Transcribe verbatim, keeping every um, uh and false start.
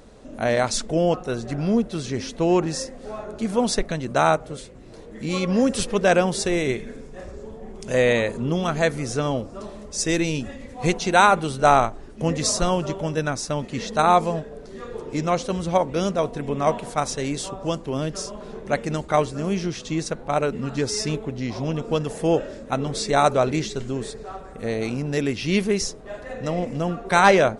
é, as contas de muitos gestores que vão ser candidatos e muitos poderão ser, é, numa revisão, serem retirados da condição de condenação que estavam, e nós estamos rogando ao tribunal que faça isso o quanto antes, para que não cause nenhuma injustiça para no dia cinco de junho, quando for anunciado a lista dos é, inelegíveis, não, não caia